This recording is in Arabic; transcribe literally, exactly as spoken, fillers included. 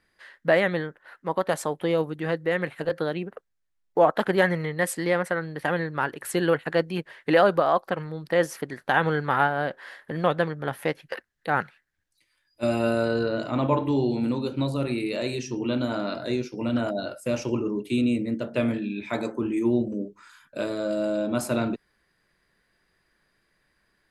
بقى يعمل مقاطع صوتية وفيديوهات، بيعمل حاجات غريبة. واعتقد يعني ان الناس اللي هي مثلا بتتعامل مع الاكسل والحاجات دي، الاي اي بقى اكتر من ممتاز في التعامل مع النوع ده من الملفات يعني. آه، انا برضو من وجهة نظري اي شغلانه اي شغلانه فيها شغل روتيني، ان انت بتعمل حاجه كل يوم و آه، مثلا